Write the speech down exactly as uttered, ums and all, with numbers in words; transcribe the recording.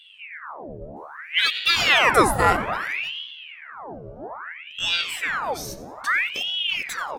What is that?